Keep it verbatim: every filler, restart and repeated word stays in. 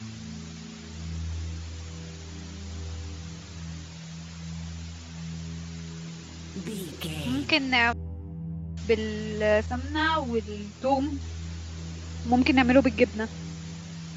ممكن نعمل بالسمنة والثوم، ممكن نعمله بالجبنة.